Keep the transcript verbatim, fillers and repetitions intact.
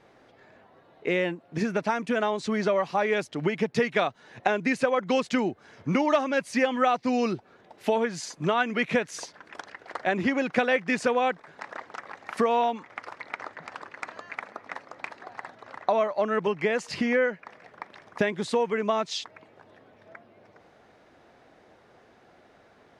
And this is the time to announce who is our highest wicket taker. And this award goes to Noor Ahmed Siam Ratul for his nine wickets. And he will collect this award from our honorable guest here. Thank you so very much.